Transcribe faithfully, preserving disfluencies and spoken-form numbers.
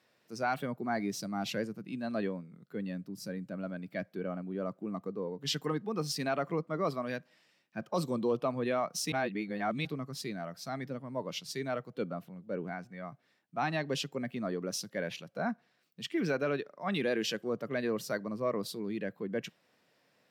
Az árfolyam akkor már egészen más helyzet, tehát innen nagyon könnyen tud szerintem lemenni kettőre, hanem úgy alakulnak a dolgok. És akkor amit mondasz a szénárakról, ott meg az van, hogy hát, hát azt gondoltam, hogy a szénárak, mit tudnak a szénárak számítanak, mert magas a szénárak, akkor többen fognak beruházni a bányákba, és akkor neki nagyobb lesz a kereslete. És képzeld el, hogy annyira erősek voltak Lengyelországban az arról szóló hírek, hogy becsukják